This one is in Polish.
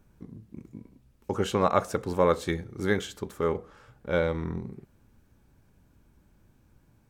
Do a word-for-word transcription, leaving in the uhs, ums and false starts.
określona akcja pozwala Ci zwiększyć tą Twoją um,